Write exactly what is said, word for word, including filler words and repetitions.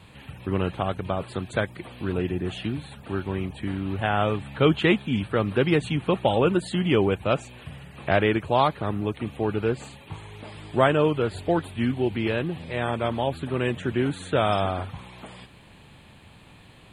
We're going to talk about some tech-related issues. We're going to have Coach Akey from W S U Football in the studio with us at eight o'clock. I'm looking forward to this. Rhino, the sports dude, will be in, and I'm also going to introduce uh,